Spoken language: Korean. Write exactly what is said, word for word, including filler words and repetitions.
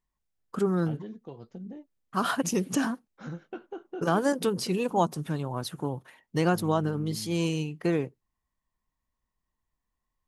잘 그러면, 들릴 것 같은데? 아, 진짜? 나는 좀 질릴 것 같은 편이어가지고, 내가 좋아하는 음, 음식을